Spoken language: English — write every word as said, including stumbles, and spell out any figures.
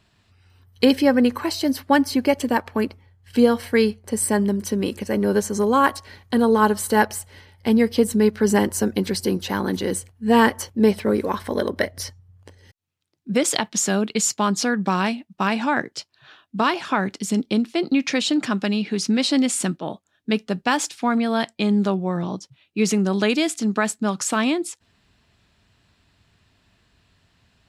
If you have any questions once you get to that point, feel free to send them to me, because I know this is a lot and a lot of steps, and your kids may present some interesting challenges that may throw you off a little bit. This episode is sponsored by ByHeart. ByHeart is an infant nutrition company whose mission is simple: make the best formula in the world, using the latest in breast milk science.